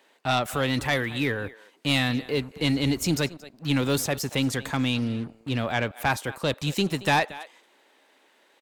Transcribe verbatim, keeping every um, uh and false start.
uh, for an entire year. And it and, and it seems like, you know, those types of things are coming, you know, at a faster clip. Do you think that that